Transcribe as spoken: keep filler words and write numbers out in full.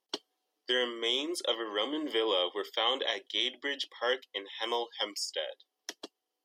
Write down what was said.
The remains of a Roman villa were found at Gadebridge Park in Hemel Hempstead.